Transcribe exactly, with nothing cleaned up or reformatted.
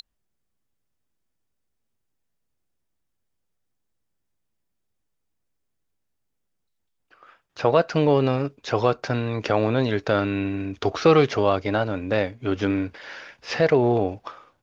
저 같은 거는, 저 같은 경우는 일단 독서를 좋아하긴 하는데 요즘 새로